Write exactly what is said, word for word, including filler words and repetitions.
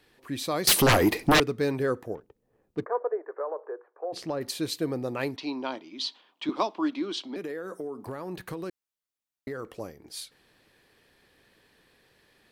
precise flight near the Bend Airport. The company developed its pulse light system in the nineteen nineties to help reduce mid-air or ground collision airplanes.